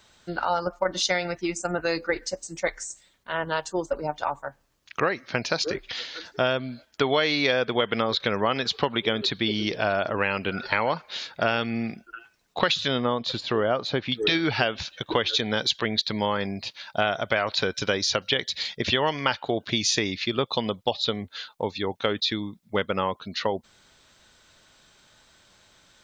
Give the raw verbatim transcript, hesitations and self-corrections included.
And I look forward to sharing with you some of the great tips and tricks and uh, tools that we have to offer. Great, fantastic. Um, the way uh, the webinar is going to run, it's probably going to be uh, around an hour. Um, question and answers throughout. So if you do have a question that springs to mind uh, about uh, today's subject, if you're on Mac or P C, if you look on the bottom of your GoToWebinar control